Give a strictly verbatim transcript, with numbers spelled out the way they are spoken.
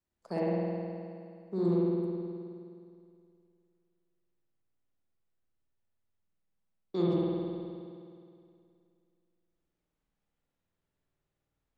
اوكي. امم. امم.